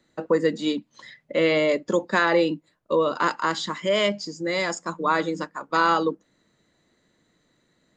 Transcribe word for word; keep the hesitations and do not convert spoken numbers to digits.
coisa de é, trocarem uh, as charretes, né, as carruagens a cavalo,